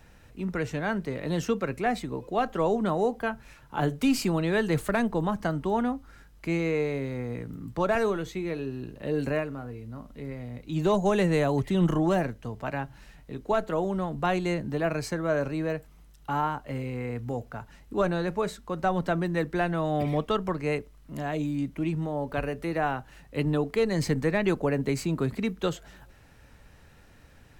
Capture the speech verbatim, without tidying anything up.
Impresionante, en el Superclásico, cuatro a uno a Boca, altísimo nivel de Franco Mastantuono, que por algo lo sigue el, el Real Madrid, ¿no? Eh, y dos goles de Agustín Ruberto para el cuatro a uno, baile de la reserva de River a eh, Boca. Y bueno, después contamos también del plano motor, porque hay turismo carretera en Neuquén, en Centenario, cuarenta y cinco inscriptos.